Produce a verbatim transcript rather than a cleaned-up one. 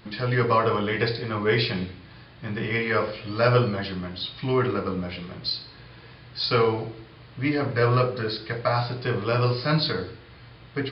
Tell you about our latest innovation in the area of level measurements, fluid level measurements. So we have developed this capacitive level sensor